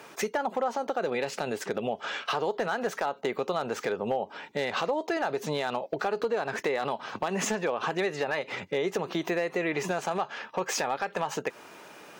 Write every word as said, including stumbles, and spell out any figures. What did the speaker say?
ツイッターのフォロワーさんとかでもいらしたんですけども、波動って何ですかっていうことなんですけれども、えー、波動というのは別にあの、オカルトではなくて、あの、ワンネスラジオ初めてじゃない、えー、いつも聞いていただいているリスナーさんは、ホックスちゃん分かってますって、